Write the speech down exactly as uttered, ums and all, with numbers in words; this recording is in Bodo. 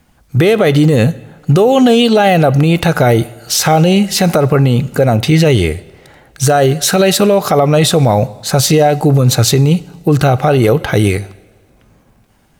बेबायदिनो द' नै लाइन-आपनि थाखाय सानै सेन्टारफोरनि गोनांथि जायो, जाय सोलाय-सोल' खालामनाय समाव सासेया गुबुन सासेनि उल्था फारियाव थायो।